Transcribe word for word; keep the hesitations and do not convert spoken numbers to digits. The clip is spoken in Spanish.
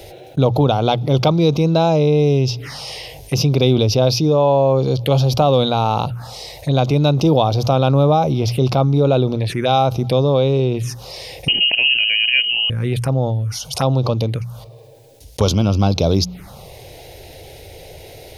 locura. La, el cambio de tienda es, es increíble. Si has sido, tú has estado en la, en la tienda antigua, has estado en la nueva, y es que el cambio, la luminosidad y todo es... Ahí estamos, estamos muy contentos. Pues menos mal que habéis